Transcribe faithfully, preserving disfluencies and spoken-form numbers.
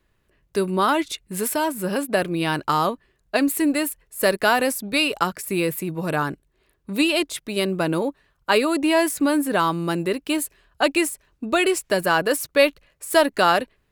تہٕ مارچ زٕ ساس زٕ ہَس درمیان آو أمۍ سٕنٛدِس سرکارس بیٚیہِ اکھ سیٲسی بحران، وی ایچ پی ین بنوو ایودھیا ہَس منٛز رام مندر کِس أکِس بٔڑِس تضادَس پٮ۪ٹھ سرکار۔